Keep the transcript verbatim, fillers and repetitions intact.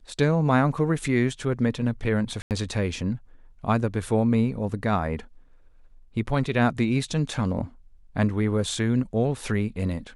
Still, my uncle refused to admit an appearance of hesitation, either before me or the guide. He pointed out the eastern tunnel, and we were soon all three in it.